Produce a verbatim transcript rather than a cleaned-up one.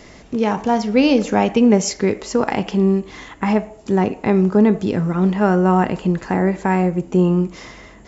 Yeah, plus Ray is writing the script, so I can I have like I'm gonna be around her a lot. I can clarify everything.